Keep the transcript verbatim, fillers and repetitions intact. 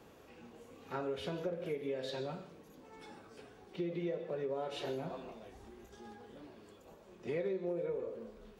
हाम्रो शंकर केडियासँग केडिया परिवारसँग धेरै मेरो